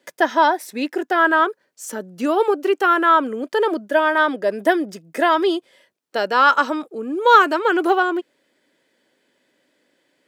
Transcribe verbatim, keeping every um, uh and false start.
ब्याङ्क्तः स्वीकृतानां सद्यो मुद्रितानां नूतनमुद्राणां गन्धं जिघ्रामि तदा अहम् उन्मादम् अनुभवामि।